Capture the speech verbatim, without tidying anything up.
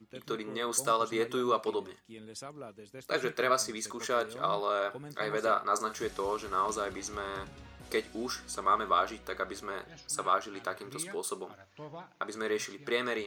ktorí neustále dietujú a podobne. Takže treba si vyskúšať, ale aj veda naznačuje to, že naozaj by sme, keď už sa máme vážiť, tak aby sme sa vážili takýmto spôsobom. Aby sme riešili priemery,